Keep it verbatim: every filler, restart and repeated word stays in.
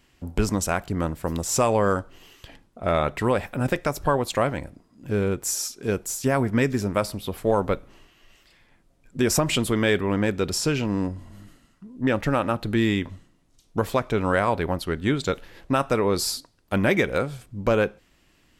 business acumen from the seller uh, to really, and I think that's part of what's driving it. It's, it's, yeah, we've made these investments before, but the assumptions we made when we made the decision, you know, turned out not to be reflected in reality once we had used it. Not that it was a negative, but it,